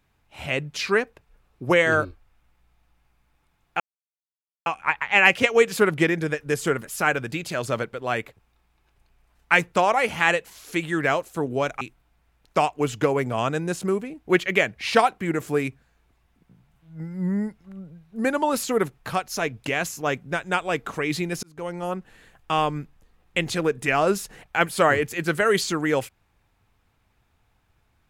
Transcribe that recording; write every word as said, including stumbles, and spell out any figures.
head trip where, mm. uh, I, and I can't wait to sort of get into the, this sort of side of the details of it, but like, I thought I had it figured out for what I thought was going on in this movie, which again, shot beautifully, m- minimalist sort of cuts, I guess, like not, not like craziness is going on, um, until it does. I'm sorry. It's, it's a very surreal